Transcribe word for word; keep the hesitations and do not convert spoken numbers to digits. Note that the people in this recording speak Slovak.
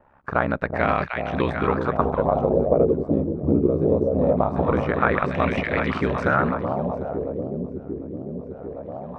krajina taká dosť drobná sa tam prevážala paradoxne. Honduras je vlastne má pobrežie aj Atlantik, aj Tichý oceán.